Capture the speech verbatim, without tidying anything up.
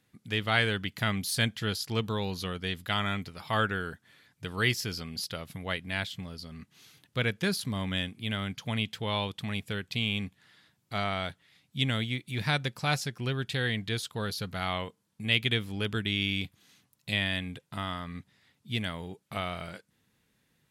they've either become centrist liberals or they've gone on to the harder, the racism stuff and white nationalism. But at this moment, you know, in twenty twelve, twenty thirteen, uh, you know, you, you had the classic libertarian discourse about negative liberty and, um, you know, uh,